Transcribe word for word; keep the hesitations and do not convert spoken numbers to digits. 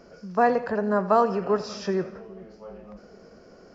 валя карнавал егор шип